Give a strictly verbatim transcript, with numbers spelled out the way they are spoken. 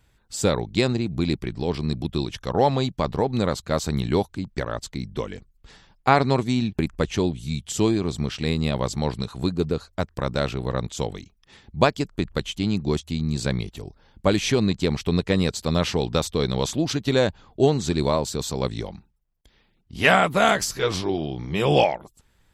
Сэру Генри были предложены бутылочка рома и подробный рассказ о нелегкой пиратской доле. Арнорвиль предпочел яйцо и размышления о возможных выгодах от продажи Воронцовой. Бакет предпочтений гостей не заметил. Польщенный тем, что наконец-то нашел достойного слушателя, он заливался соловьем. «Я так скажу, милорд.